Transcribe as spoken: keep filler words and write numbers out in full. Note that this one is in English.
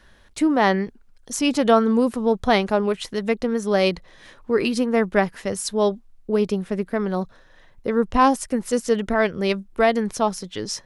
Two men, seated on the movable plank on which the victim is laid, were eating their breakfasts while waiting for the criminal. The repast consisted apparently of bread and sausages.